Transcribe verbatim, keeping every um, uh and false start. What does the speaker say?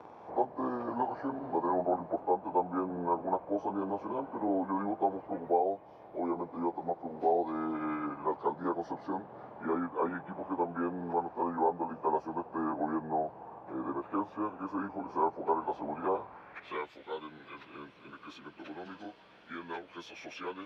Entonces la región va a tener un rol importante también en algunas cosas a nivel nacional, pero yo digo estamos preocupados, obviamente yo estoy más preocupado de la alcaldía de Concepción y hay, hay equipos que también van a estar ayudando a la instalación de este gobierno eh, de emergencia, que se dijo que se va a enfocar en la seguridad, se va a enfocar en, en, en el crecimiento económico y en las urgencias sociales.